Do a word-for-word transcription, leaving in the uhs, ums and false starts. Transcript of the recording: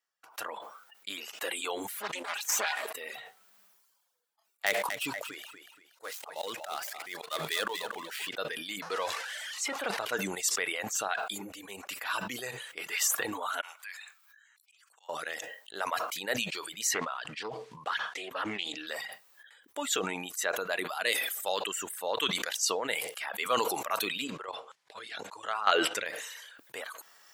Il trionfo di Narsete. Eccoci qui. Questa volta scrivo davvero dopo l'uscita del libro. Si è trattata di un'esperienza indimenticabile ed estenuante. Il cuore, la mattina di giovedì sei maggio, batteva a mille. Poi sono iniziate ad arrivare foto su foto di persone che avevano comprato il libro. Poi ancora altre. Per